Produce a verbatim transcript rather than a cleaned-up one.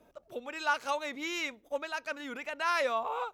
ผมไม่ได้รักเขาไงพี่คนไม่รักกันจะอยู่ด้วยกันได้เหรอ